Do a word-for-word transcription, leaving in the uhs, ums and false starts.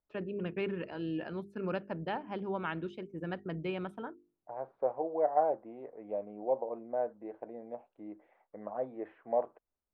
دي من غير ال- نص المرتب ده؟ هل هو ما عندوش التزامات مادية مثلا؟ هسا هو عادي، يعني وضعه المادي خلينا نحكي معيش مرته